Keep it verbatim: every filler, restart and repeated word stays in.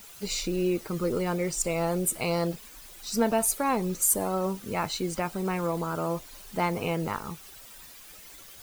she completely understands, and she's my best friend. So yeah, she's definitely my role model then and now.